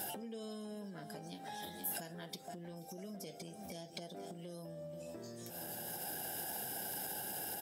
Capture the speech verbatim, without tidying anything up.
Belum, makanya karena digulung-gulung jadi dadar gulung.